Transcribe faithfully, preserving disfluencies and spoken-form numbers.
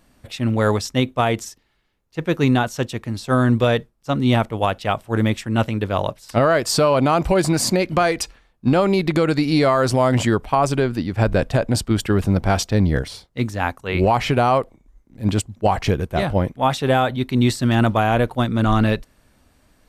Where with snake bites, typically not such a concern, but something you have to watch out for to make sure nothing develops. All right, so a non-poisonous snake bite, no need to go to the E R as long as you're positive that you've had that tetanus booster within the past ten years. Exactly. Wash it out and just watch it at that yeah, point. Wash it out. You can use some antibiotic ointment on it.